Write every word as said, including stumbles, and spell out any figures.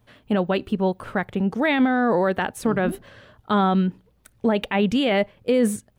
you know, white people correcting grammar or that sort mm-hmm. of um, like idea is